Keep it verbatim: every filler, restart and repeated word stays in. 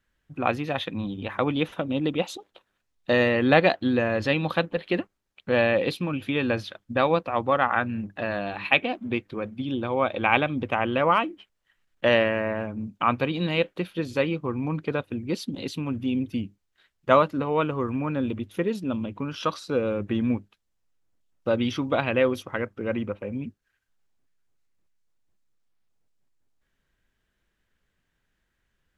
عبد العزيز عشان يحاول يفهم ايه اللي بيحصل، آه لجأ ل- زي مخدر كده، آه اسمه الفيل الأزرق دوت، عبارة عن آه حاجة بتوديه اللي هو العالم بتاع اللاوعي، آه عن طريق إن هي بتفرز زي هرمون كده في الجسم اسمه الدي ام تي دوت، اللي هو الهرمون اللي بيتفرز لما يكون الشخص آه، بيموت، فبيشوف بقى هلاوس وحاجات غريبة، فاهمني؟